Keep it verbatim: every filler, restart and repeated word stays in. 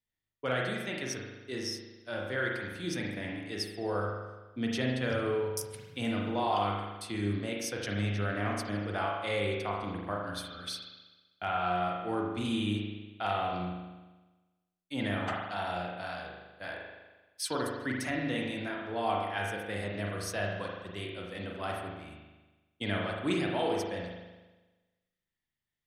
What I do think is a, is a very confusing thing is for Magento in a blog to make such a major announcement without A, talking to partners first, uh, or B, um, you know, uh, uh, uh, sort of pretending in that blog as if they had never said what the date of end of life would be. You know, like we have always been